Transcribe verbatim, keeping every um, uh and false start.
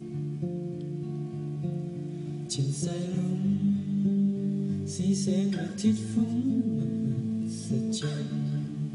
前世戀是這樣鐵風密密實證。